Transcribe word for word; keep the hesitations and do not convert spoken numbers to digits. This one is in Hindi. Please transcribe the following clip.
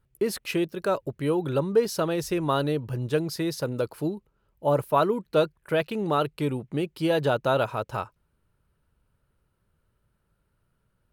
इस क्षेत्र का उपयोग लंबे समय से माने भंजंग से संदकफू और फालूट तक ट्रेकिंग मार्ग के रूप में किया जाता रहा था।